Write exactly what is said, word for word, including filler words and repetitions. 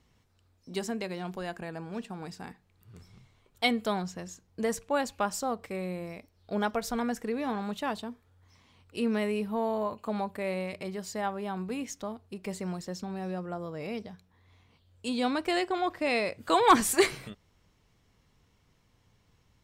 yo sentía que yo no podía creerle mucho a Moisés. Uh-huh. Entonces, después pasó que una persona me escribió, una muchacha, y me dijo como que ellos se habían visto y que si Moisés no me había hablado de ella. Y yo me quedé como que, ¿cómo así?